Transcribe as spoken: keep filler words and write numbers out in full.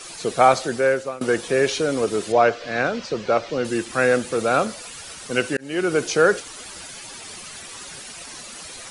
So Pastor Dave's on vacation with his wife, Ann, so definitely be praying for them. And if you're new to the church,